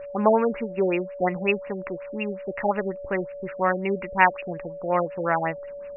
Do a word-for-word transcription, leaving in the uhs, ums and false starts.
A moment he gazed, then hastened to seize the coveted place before a new detachment of Boers arrived.